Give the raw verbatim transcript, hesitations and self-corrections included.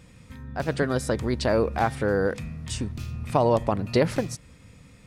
I've had journalists like reach out after to follow up on a difference.